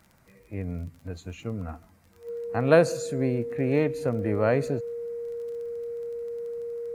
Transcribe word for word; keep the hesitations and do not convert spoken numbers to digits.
in the Sushumna. Unless we create some devices